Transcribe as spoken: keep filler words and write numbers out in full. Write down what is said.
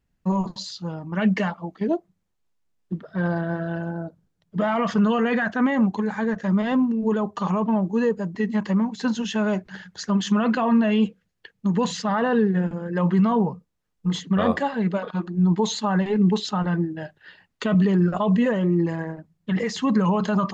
خلاص آه، مرجع او كده، يبقى يبقى يعرف ان هو راجع تمام وكل حاجه تمام، ولو الكهرباء موجوده يبقى الدنيا تمام والسنسور شغال. بس لو مش مرجع قلنا ايه؟ نبص على ال- لو بينور مش اه. مرجع، يبقى نبص على ايه؟ نبص على الكابل الابيض ال- الاسود اللي هو تلاتة